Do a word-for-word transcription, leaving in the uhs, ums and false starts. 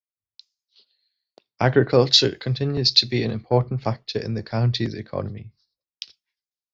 Agriculture continues to be an important factor in the county's economy.